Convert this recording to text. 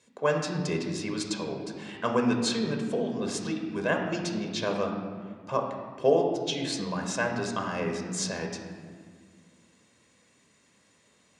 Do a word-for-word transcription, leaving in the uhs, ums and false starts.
Quentin did as he was told, and when the two had fallen asleep without meeting each other, Puck poured the juice in Lysander's eyes and said,